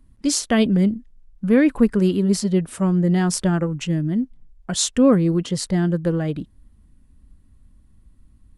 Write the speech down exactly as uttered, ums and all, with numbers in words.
This statement very quickly elicited from the now startled German a story which astounded the lady.